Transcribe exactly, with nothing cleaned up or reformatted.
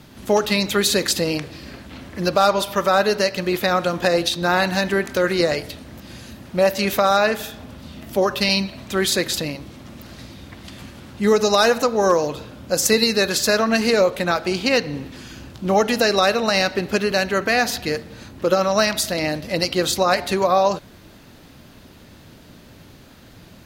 fourteen through sixteen, in the Bibles provided that can be found on page nine thirty-eight. Matthew five, fourteen through sixteen. You are the light of the world. A city that is set on a hill cannot be hidden, nor do they light a lamp and put it under a basket, but on a lampstand, and it gives light to all